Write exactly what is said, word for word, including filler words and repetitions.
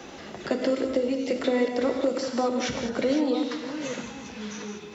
который Давид играет Roblox бабушку Гренни.